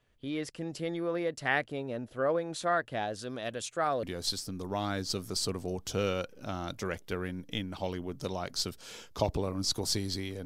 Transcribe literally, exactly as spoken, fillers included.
He is continually attacking and throwing sarcasm at astrology system, the rise of the sort of auteur uh, director in, in Hollywood, the likes of Coppola and Scorsese and